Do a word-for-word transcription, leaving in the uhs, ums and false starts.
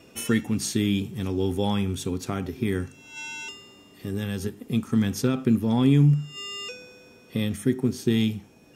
frequency and a low volume, so it's hard to hear. And then as it increments up in volume and frequency,